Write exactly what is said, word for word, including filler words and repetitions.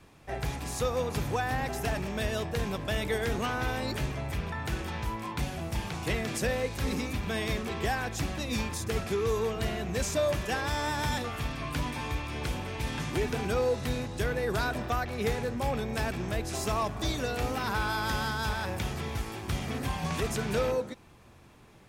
Souls of wax that melt in the banker line. Can't take the heat, man, we got you beat. Stay cool in this old dive. With a no good, dirty, rotten, foggy-headed morning that makes us all feel alive. It's a no good